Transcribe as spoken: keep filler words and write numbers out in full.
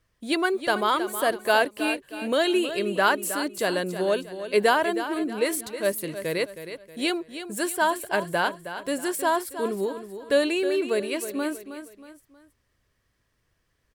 یِمَن تمام سرکار کہِ مٲلی اِمداد سۭتۍ چلن وول اِدارن ہُنٛد لسٹ حٲصِل کٔرتھ یِم زٕ ساس ارداہ تہٕ زٕ ساس کُنوُہ تعلیٖمی ورۍ یَس مَنٛز